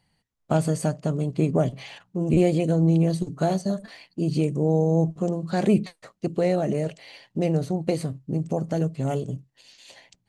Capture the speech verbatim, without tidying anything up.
Pasa exactamente igual. Un día llega un niño a su casa y llegó con un carrito que puede valer menos un peso, no importa lo que valga.